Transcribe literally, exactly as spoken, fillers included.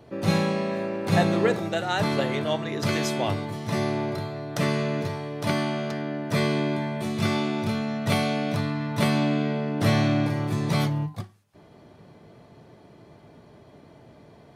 And the rhythm that I play normally is this one.